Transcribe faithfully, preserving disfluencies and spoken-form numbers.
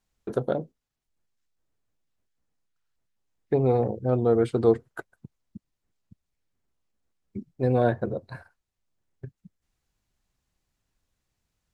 انت فاهم كده. يلا يا باشا دور. اتنين واحد.